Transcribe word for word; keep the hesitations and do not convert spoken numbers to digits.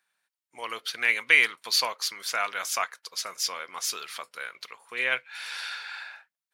måla upp sin egen bild på saker som vi aldrig har sagt och sen så är man sur för att det inte då sker.